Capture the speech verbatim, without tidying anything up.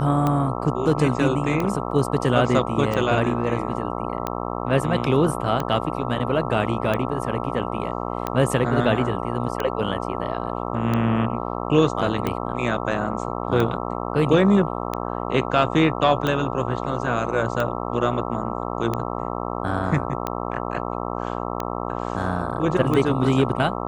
हाँ, खुद तो हाँ नहीं चलती नहीं है चलती पर सबको उस पे चला और देती सबको है, चला गाड़ी वगैरह देती उस पे है। चलती है। वैसे मैं क्लोज था हम्म काफी क्लोज, मैंने बोला गाड़ी, गाड़ी पे तो सड़क ही चलती है। वैसे सड़क पे तो गाड़ी चलती है, तो हाँ मुझे सड़क बोलना चाहिए था यार। हम्म क्लोज था बाद में लेकिन देखना। नहीं आ पाया आंसर, कोई हाँ, बात नहीं। कोई कोई नहीं। नहीं, एक काफी टॉप लेवल प्रोफेशनल से हार रहा है, ऐसा बुरा मत मानना, कोई बात हाँ नहीं। हाँ, पूछो चल देख पूछो मुझे ये पूछो। बता,